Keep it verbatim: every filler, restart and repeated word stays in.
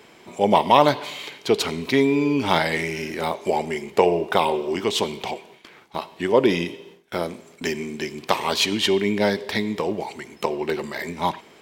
我媽媽咧就曾經係啊黃明道教會嘅信徒啊。如果你誒年齡大少少，應該聽到黃明道呢個名嚇。